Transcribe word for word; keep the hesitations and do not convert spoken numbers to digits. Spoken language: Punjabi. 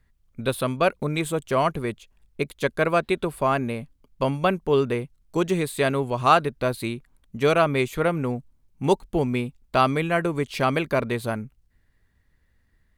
ਦਸੰਬਰ ਉੱਨੀ ਸੌ ਚੋਂਹਠ ਵਿੱਚ ਇੱਕ ਚੱਕਰਵਾਤੀ ਤੂਫਾਨ ਨੇ ਪੰਬਨ ਪੁਲ ਦੇ ਕੁੱਝ ਹਿੱਸਿਆਂ ਨੂੰ ਵਹਾ ਦਿੱਤਾ ਸੀ ਜੋ ਰਾਮੇਸ਼ਵਰਮ ਨੂੰ ਮੁੱਖ ਭੂਮੀ ਤਾਮਿਲਨਾਡੂ ਵਿੱਚ ਸ਼ਾਮਿਲ ਕਰਦੇ ਸਨ।